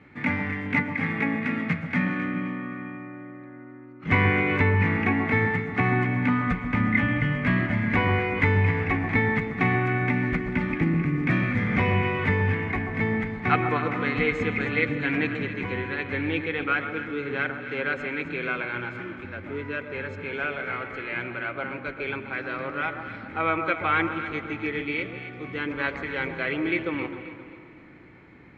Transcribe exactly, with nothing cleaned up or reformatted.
अब बहुत पहले इससे पहले गन्ने की खेती करी रहा है। गन्ने के बाद फिर दो हज़ार तेरह से ने केला लगाना शुरू किया। दो हज़ार तेरह से केला लगावत चले आन बराबर हमका केला में फायदा हो रहा। अब हमका पान की खेती के लिए उद्यान विभाग से जानकारी मिली तो